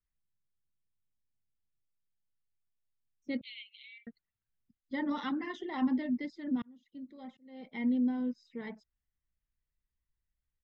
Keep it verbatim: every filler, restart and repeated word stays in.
সেটাই। জানো, আমরা আসলে আমাদের দেশের মানুষ কিন্তু আসলে অ্যানিমালস রাইটস